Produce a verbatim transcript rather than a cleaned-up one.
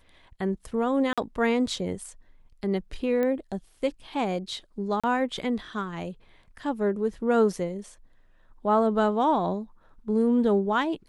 and thrown out branches, and appeared a thick hedge, large and high, covered with roses, while above all bloomed a white